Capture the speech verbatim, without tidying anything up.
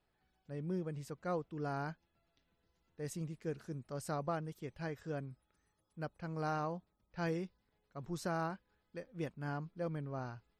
ในมื้อวันที่ยี่สิบเก้าตุลาแต่สิ่งที่เกิดขึ้นต่อชาวบ้านในเขตท้ายเขื่อนนับทั้งลาวไทยกัมพูชาและเวียดนามแล้วแม่นว่า